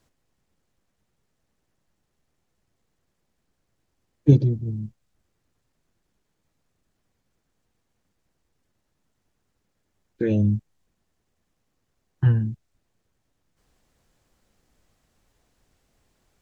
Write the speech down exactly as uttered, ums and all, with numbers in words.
对对对，对，嗯